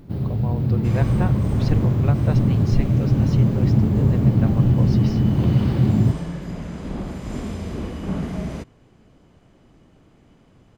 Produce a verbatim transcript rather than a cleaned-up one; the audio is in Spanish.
Como autodidacta, observó plantas e insectos haciendo estudios de metamorfosis.